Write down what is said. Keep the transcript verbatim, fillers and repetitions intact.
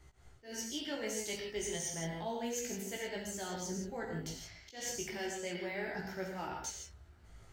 Those egoistic businessmen always consider themselves important just because they wear a cravat.